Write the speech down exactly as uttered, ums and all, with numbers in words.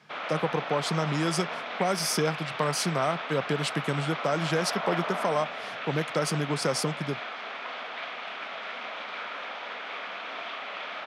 está com a proposta na mesa, quase certo de para assinar, apenas pequenos detalhes. Jéssica pode até falar como é que está essa negociação que